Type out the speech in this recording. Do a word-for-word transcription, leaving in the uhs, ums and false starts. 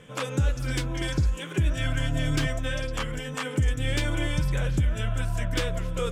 Донатит мир, не ври, не ври, не ври мне, не ври, не ври, не ври. Скажи мне по секрету, что